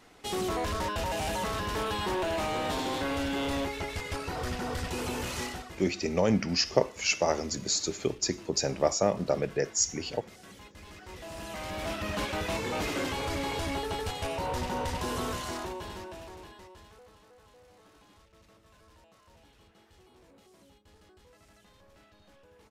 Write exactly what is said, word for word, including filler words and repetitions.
Durch den neuen Duschkopf sparen Sie bis zu vierzig Prozent Wasser und damit letztlich auch